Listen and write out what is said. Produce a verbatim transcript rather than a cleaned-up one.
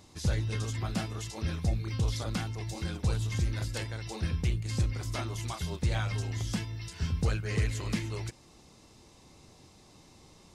Hay de los malandros con el vómito sanando, con el hueso sin azteca, con el pin que siempre están los más odiados. Vuelve el sonido.